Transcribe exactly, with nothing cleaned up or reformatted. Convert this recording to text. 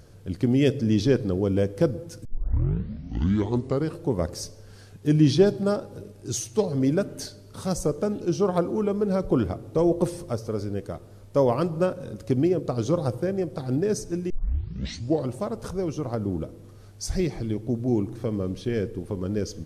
الكميات اللي جاتنا ولا كد هي عن طريق كوفاكس اللي جاتنا استعملت خاصة الجرعة الأولى منها كلها. توقف أسترازينيكا، تو عندنا الكمية متاع الجرعة الثانية متاع الناس اللي أسبوع الفرد خذوا الجرعة الأولى. صحيح اللي قبول فما مشات وفما ناس